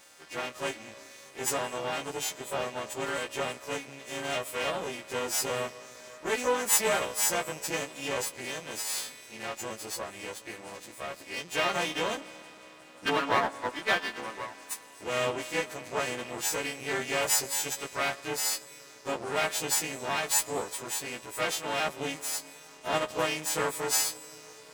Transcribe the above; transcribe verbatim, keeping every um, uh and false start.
John Clayton is on the line with us. You can follow him on Twitter at John Clayton N F L. He does uh, radio in Seattle, seven ten E S P N. As he now joins us on E S P N one oh two point five The Game. John, how you doing? Doing well. Hope you guys are doing well. Well, we can't complain, and we're sitting here, yes, it's just a practice, but we're actually seeing live sports. We're seeing professional athletes on a playing surface,